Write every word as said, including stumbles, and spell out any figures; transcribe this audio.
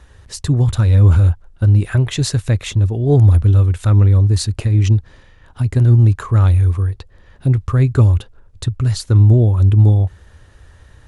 as to what I owe her and the anxious affection of all my beloved family on this occasion, I can only cry over it, and pray God to bless them more and more.